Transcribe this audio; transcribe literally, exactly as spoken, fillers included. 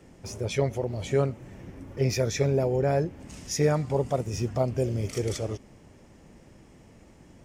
Capacitación, formación e inserción laboral sean por participante del Ministerio de Desarrollo.